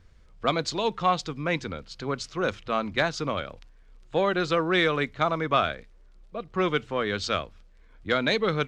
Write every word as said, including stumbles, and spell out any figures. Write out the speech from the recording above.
From its low cost of maintenance to its thrift on gas and oil, Ford is a real economy buy. But prove it for yourself. Your neighborhood